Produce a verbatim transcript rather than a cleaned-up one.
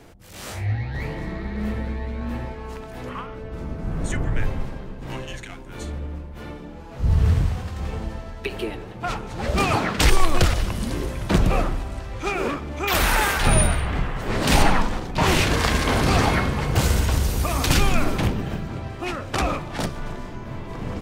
Superman! Oh, he's got this. Begin.